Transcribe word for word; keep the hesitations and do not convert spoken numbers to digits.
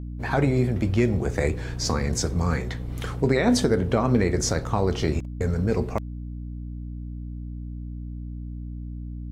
How do you even begin with a science of mind? Well, the answer that had dominated psychology in the middle part